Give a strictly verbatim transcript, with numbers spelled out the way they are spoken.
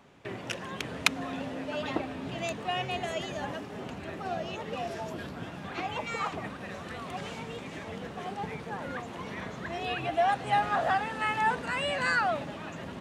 Que me entró en el oído, no, no puedo oír bien. Que te va a tirar más arriba en el otro oído.